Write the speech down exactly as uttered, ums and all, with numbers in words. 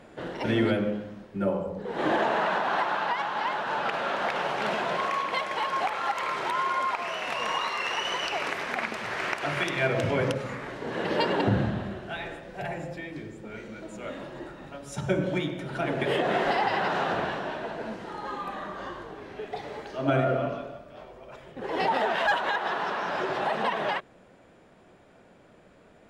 And he went, no. I think he had a point. That is, that is genius though, isn't it? Sorry. I'm so weak, I can't get it. I'm only...